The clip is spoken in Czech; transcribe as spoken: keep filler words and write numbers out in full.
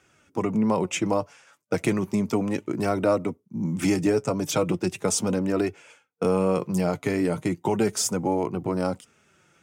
podobnýma očima, tak je nutný to umě, nějak dát do, vědět a my třeba doteďka jsme neměli uh, nějaký, nějaký kodex nebo, nebo nějaký